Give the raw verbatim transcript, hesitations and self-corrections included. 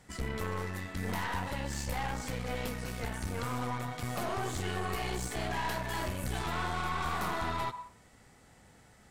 La recherche et l'éducation, aujourd'hui c'est la tradition.